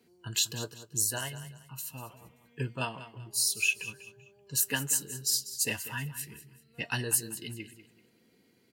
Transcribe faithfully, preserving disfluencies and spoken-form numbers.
anstatt seine Erfahrung über uns zu stülpen. Das Ganze ist sehr feinfühlig. Wir alle sind individuell.